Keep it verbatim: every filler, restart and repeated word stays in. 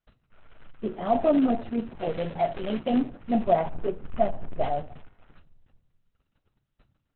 The album was recorded at Lincoln, Nebraska test bed.